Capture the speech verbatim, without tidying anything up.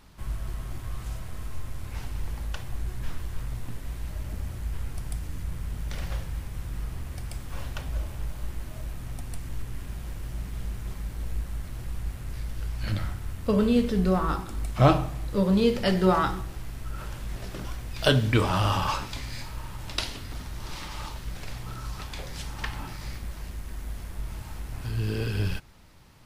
أغنية الدعاء. ها؟ أغنية الدعاء. الدعاء.